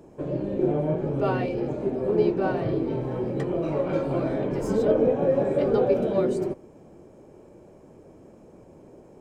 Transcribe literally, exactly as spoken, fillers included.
by only by our decision and not be forced.